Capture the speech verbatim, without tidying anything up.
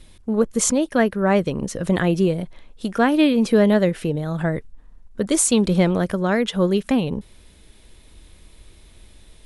With the snake-like writhings of an idea, he glided into another female heart, but this seemed to him like a large holy fane.